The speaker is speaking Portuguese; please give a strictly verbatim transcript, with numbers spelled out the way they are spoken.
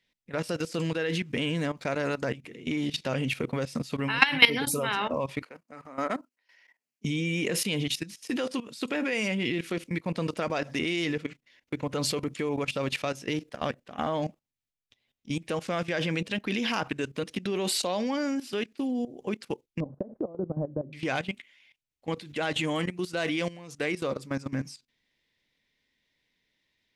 Graças a Deus todo mundo era de bem, né? O cara era da igreja e tal. A gente foi conversando sobre muita Ai, coisa menos mal. filosófica. Aham. E assim, a gente se deu su- super bem. A gente- Ele foi me contando do trabalho dele, eu fui, fui contando sobre o que eu gostava de fazer e tal e tal. E então foi uma viagem bem tranquila e rápida. Tanto que durou só umas oito, oito, não, sete horas na realidade de viagem. Enquanto a de ônibus daria umas dez horas, mais ou menos.